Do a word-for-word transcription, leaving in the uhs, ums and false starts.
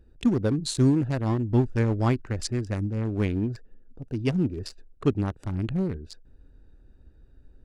Two of them soon had on both their white dresses and their wings, but the youngest could not find hers.